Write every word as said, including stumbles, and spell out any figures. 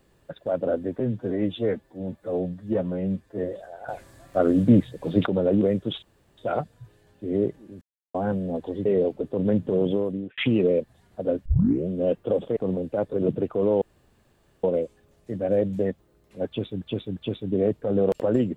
la squadra detentrice punta ovviamente a fare il bis, così come la Juventus sa che anno così tormentoso riuscire ad alzare un trofeo tormentato dello tricolore che darebbe l'accesso, l'accesso, l'accesso diretto all'Europa League,